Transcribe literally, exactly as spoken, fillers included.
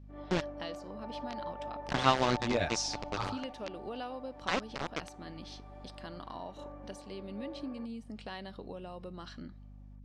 Also habe ich mein Auto abgegeben. Yes. Viele tolle Urlaube brauche ich auch erstmal nicht. Ich kann auch das Leben in München genießen, kleinere Urlaube machen.